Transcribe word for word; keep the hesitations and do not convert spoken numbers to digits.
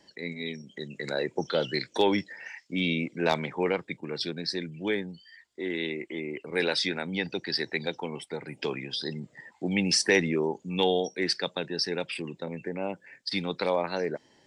en, en, en la época del COVID, y la mejor articulación es el buen eh, eh, relacionamiento que se tenga con los territorios. En un ministerio no es capaz de hacer absolutamente nada si no trabaja de la